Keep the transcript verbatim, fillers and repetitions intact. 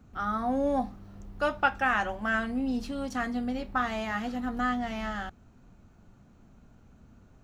เอาก็ประกาศออกมามันไม่มีชื่อฉันฉันไม่ได้ไปอ่ะให้ฉันทำหน้าไงอ่ะ